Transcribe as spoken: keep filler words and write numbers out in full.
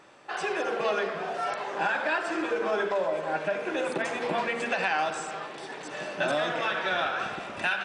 Got you, little bully. I got you, little bully boy. Now take the little painted pony to the house. That's okay. Kind of like uh,